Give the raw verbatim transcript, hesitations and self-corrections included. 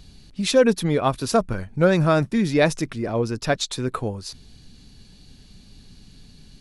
He showed it to me after supper, knowing how enthusiastically I was attached to the cause.